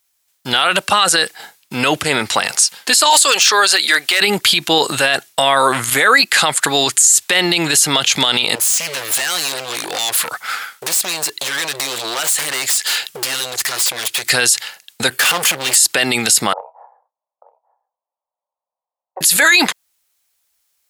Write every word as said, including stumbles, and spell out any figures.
Not a deposit, no payment plans. This also ensures that you're getting people that are very comfortable with spending this much money and see the value in what you offer. This means you're going to deal with less headaches dealing with customers because they're comfortably spending this money. It's very important